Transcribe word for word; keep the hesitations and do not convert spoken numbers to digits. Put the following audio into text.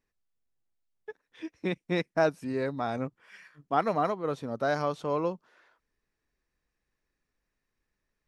Así es, mano. Mano, mano, pero si no te ha dejado solo.